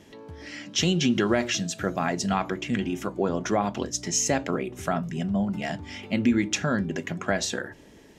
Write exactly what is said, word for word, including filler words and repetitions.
Changing directions provides an opportunity for oil droplets to separate from the ammonia and be returned to the compressor.